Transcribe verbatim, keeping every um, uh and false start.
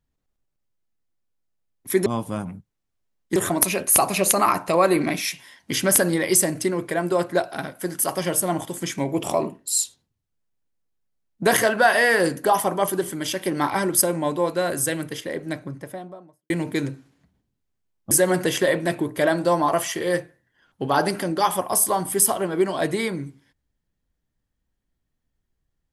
في اه فاهم. فضل خمستاشر تسعتاشر سنه على التوالي، مش مش مثلا يلاقيه سنتين والكلام دوت، لا فضل تسعتاشر سنه مخطوف مش موجود خالص. دخل بقى ايه جعفر بقى، فضل في مشاكل مع اهله بسبب الموضوع ده، ازاي ما انتش لاقي ابنك وانت فاهم بقى المصريين وكده، ازاي ما انتش لاقي ابنك والكلام ده وما اعرفش ايه. وبعدين كان جعفر اصلا في صقر ما بينه قديم.